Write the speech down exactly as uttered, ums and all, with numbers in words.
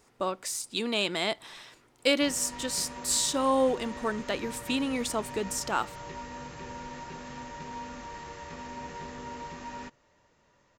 books, you name it. It is just so important that you're feeding yourself good stuff.